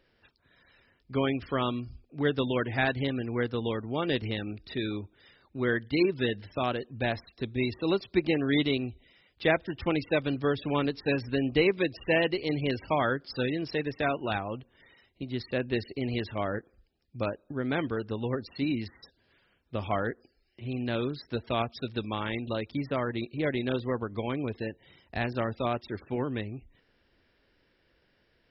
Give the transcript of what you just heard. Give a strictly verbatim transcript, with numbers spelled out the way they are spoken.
going from where the Lord had him and where the Lord wanted him to where David thought it best to be. So let's begin reading chapter twenty-seven, verse one. It says, "Then David said in his heart," so he didn't say this out loud, he just said this in his heart. But remember, the Lord sees the heart. He knows the thoughts of the mind. Like he's already, he already knows where we're going with it as our thoughts are forming.